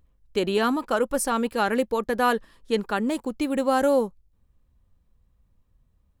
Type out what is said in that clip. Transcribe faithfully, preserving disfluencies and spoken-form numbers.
தெரியாம கருப்பசாமிக்கு அரளி போட்டதால் என் கண்ணை குத்தி விடுவாரோ?